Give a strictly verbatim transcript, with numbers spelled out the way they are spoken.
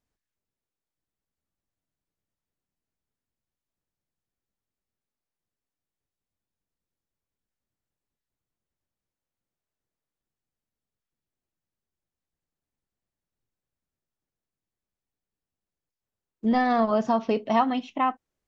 Não, eu só fui realmente pra